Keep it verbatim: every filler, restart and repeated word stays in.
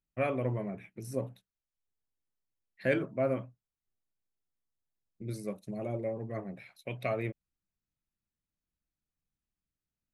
يلا ربع ملح بالظبط. حلو بعد ما- بالظبط معلقة الا ربع ملح، تحط عليه.